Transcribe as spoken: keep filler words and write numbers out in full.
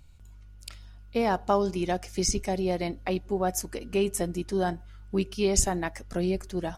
Ea Paul Dirac fisikariaren aipu batzuk gehitzen ditudan Wikiesanak proiektura.